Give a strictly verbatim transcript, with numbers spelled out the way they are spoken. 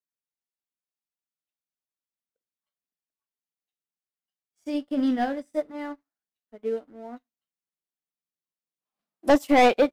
See, can you notice it now? If I do it more. That's right. It